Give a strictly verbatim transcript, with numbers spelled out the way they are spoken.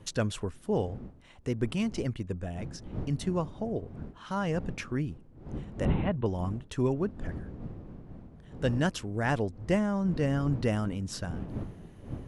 stumps were full, they began to empty the bags into a hole high up a tree that had belonged to a woodpecker. The nuts rattled down, down, down inside.